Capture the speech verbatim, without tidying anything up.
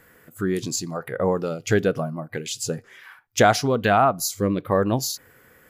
free agency market, or the trade deadline market, I should say. Joshua Dobbs from the Cardinals.